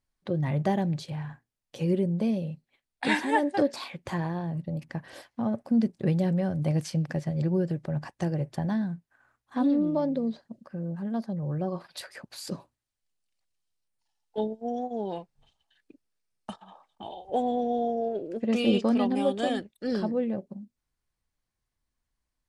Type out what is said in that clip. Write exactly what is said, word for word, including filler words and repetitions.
또 날다람쥐야. 게으른데 또 산은 또 잘 타. 그러니까 아 근데 왜냐면 내가 지금까지 한 일곱 여덟 번을 갔다 그랬잖아. 한 음. 번도 서 그 한라산을 올라가 본 적이 없어. 오. 어 그래서 우리 이번엔 한번 좀 그러면은 가 음. 보려고.